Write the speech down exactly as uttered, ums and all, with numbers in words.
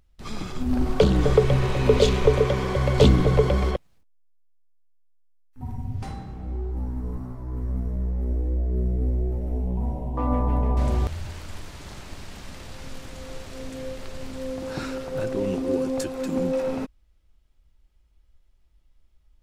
I don't know what to do.